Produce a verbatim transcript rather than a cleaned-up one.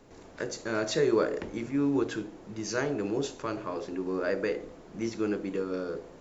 I uh, tell you what, if you were to design the most fun house in the world, I bet this gonna be the